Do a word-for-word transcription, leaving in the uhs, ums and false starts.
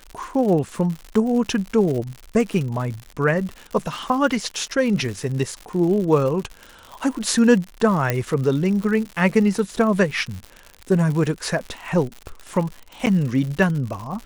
crawl from door to door, begging my bread of the hardest strangers in this cruel world, I would sooner die from the lingering agonies of starvation than I would accept help from Henry Dunbar.